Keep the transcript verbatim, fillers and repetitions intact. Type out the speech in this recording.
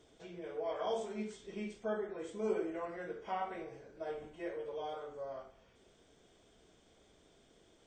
heating in water. Also heats, heats perfectly smooth. You don't hear the popping like you get with a lot of uh,